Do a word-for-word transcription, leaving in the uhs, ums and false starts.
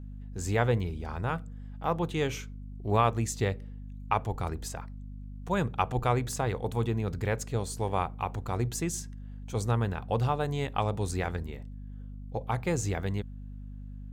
Zjavenie Jána, alebo tiež uhádli ste apokalypsa. Pojem apokalypsa je odvodený od gréckeho slova apokalypsis, čo znamená odhalenie alebo zjavenie. O aké zjavenie